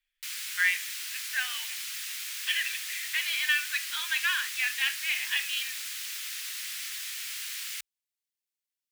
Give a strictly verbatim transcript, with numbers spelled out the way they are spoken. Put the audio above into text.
right? So, and, and I was like, oh my god, yeah, that's it. I mean,